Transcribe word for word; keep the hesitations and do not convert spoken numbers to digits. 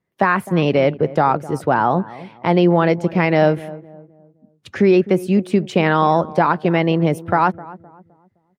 fascinated with dogs as well. And he wanted to kind of create this YouTube channel documenting his process.